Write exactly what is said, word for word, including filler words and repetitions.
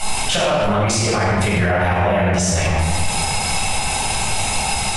Shut up and let me see if I can figure out how to land this thing.